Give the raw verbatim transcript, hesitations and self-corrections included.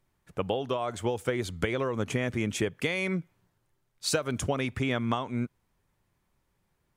The Bulldogs will face Baylor in the championship game, seven twenty p.m. Mountain.